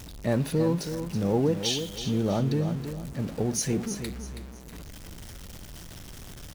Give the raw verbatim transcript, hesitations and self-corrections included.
Enfield, Norwich, New London, and Old Saybrook.